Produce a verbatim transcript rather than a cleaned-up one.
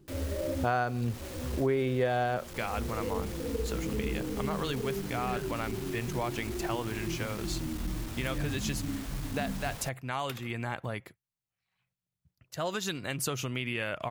Um, we, uh... God when I'm on social media. I'm not really with God when I'm binge watching television shows. You know, because yeah. it's just that, that technology and that, like... Television and social media